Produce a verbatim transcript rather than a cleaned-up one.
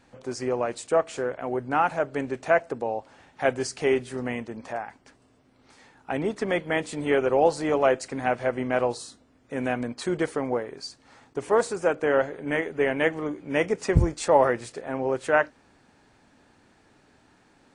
the zeolite structure and would not have been detectable had this cage remained intact. I need to make mention here that all zeolites can have heavy metals in them in two different ways. The first is that they are, neg they are neg negatively charged and will attract